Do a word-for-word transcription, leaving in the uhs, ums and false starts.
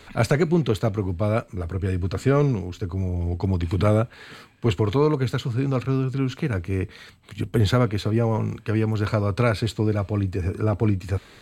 ¿Hasta qué punto está preocupada la propia Diputación, usted como, como diputada, pues por todo lo que está sucediendo alrededor del euskera? Que yo pensaba que, sabíamos, que habíamos dejado atrás esto de la, politi- la politización.